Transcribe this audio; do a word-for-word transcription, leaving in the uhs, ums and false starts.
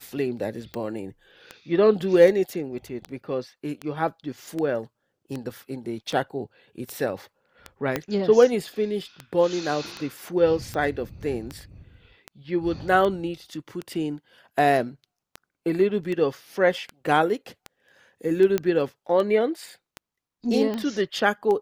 flame that is burning. You don't do anything with it because it, you have the fuel in the in the charcoal itself, right? So when Yes. it's finished burning out the fuel side of things, you would now need to put in um, a little bit of fresh garlic, a little bit of onions into Yes. the charcoal